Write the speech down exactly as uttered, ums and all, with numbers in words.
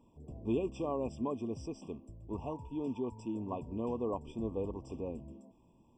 The H R S modular system will help you and your team like no other option available today.